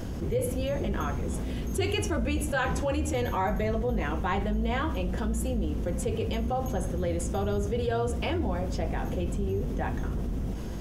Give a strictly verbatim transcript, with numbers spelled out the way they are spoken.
this year in August. Tickets for Beatstock twenty ten are available now. Buy them now and come see me. For ticket info plus the latest photos, videos, and more, check out K T U dot com.